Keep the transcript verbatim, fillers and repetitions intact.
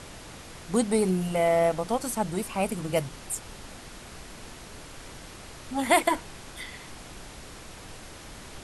بيض بالبطاطس هتدوقيه في حياتك بجد.